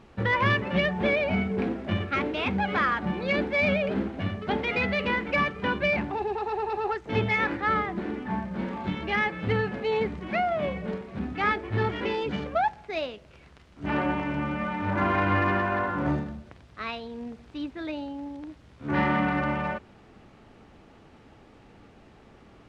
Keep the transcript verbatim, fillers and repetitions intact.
The music, I guess about music, but the music has got to be, oh, sweet and hot. Got to be sweet, got to be schmutzig. I'm sizzling.